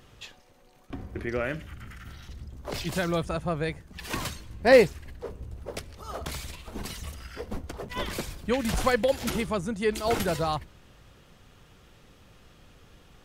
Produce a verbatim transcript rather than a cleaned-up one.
Jeg picker aim. I tager blå efter fra væk. Hey! Jo, die zwei Bombenkäfer sind hier hinten auch wieder da.